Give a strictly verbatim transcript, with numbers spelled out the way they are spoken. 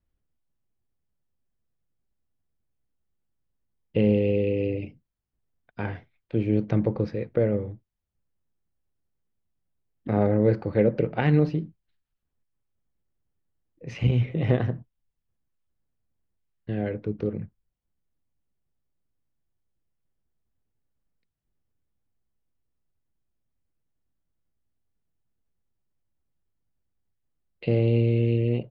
Eh, ah, pues yo tampoco sé, pero a ver, voy a escoger otro. Ah, no, sí. Sí. A ver, tu turno. Eh,